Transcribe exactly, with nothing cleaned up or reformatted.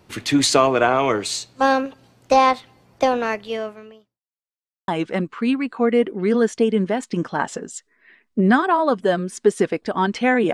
For two solid hours. Mom, Dad, don't argue over me. Live and pre-recorded real estate investing classes. Not all of them specific to Ontario.